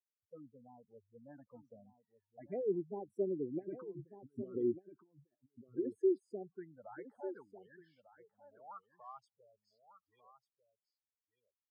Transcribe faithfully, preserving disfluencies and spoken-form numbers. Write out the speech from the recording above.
Thursday night was the medical center. Like, hey, he's not Senator Medical. He's not Senator Medical. This is something that I kind of wish that I kind of more prospects, more prospects.